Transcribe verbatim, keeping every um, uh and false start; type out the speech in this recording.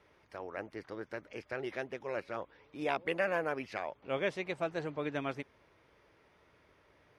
Restaurantes, todo está, está en Alicante colapsado y apenas han avisado. Lo que sí que falta es un poquito más de